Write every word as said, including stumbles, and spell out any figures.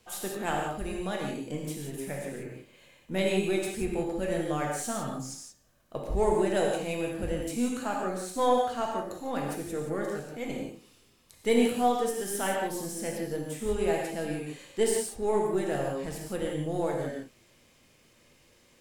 the crowd putting money into the treasury. Many rich people put in large sums. A poor widow came and put in two copper, small copper coins, which are worth a penny. Then he called his disciples and said to them, "Truly I tell you, this poor widow has put in more than